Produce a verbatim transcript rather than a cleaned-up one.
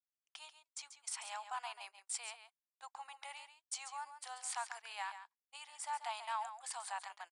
जिउ सायाव बानायनाय मोनसे डकुमेन्टारि जीवन जल सागरिया नैरोजा दाइन आव फोसावजादोंमोन।